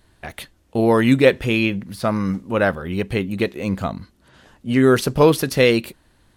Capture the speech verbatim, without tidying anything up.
or you get paid some whatever, you get paid, you get income. You're supposed to take